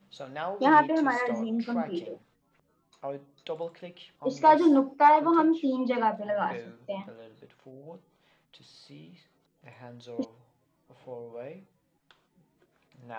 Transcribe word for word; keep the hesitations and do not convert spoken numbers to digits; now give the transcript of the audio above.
So now we यहाँ पे हमारा ज़ीन कंप्लीट है। I'll double click on इसका जो नुक्ता है वो हम तीन जगह पे लगा सकते हैं। A little bit forward to see the hands are far away. Now